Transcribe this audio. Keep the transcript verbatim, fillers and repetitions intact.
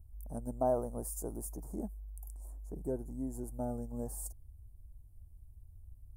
and the mailing lists are listed here. So you go to the users mailing list,